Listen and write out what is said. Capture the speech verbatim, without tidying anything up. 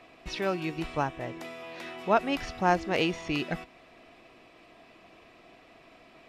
Industrial U V flatbed. What makes plasma A C a